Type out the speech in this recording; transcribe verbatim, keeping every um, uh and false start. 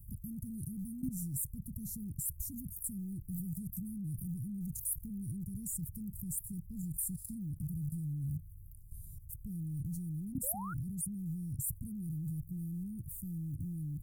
Antoni Albanese spotyka się z przywódcami w Wietnamie, aby omówić wspólne interesy, w tym kwestię pozycji Chin w regionie. W planie dziennym są rozmowy z premierem Wietnamu Pham Minh